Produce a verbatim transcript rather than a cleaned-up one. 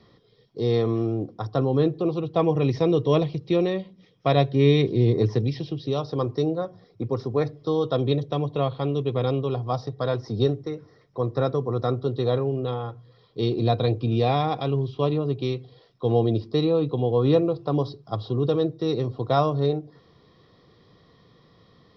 Eh, hasta el momento nosotros estamos realizando todas las gestiones para que eh, el servicio subsidiado se mantenga y, por supuesto, también estamos trabajando y preparando las bases para el siguiente contrato, por lo tanto, entregar una, eh, la tranquilidad a los usuarios de que como ministerio y como gobierno estamos absolutamente enfocados en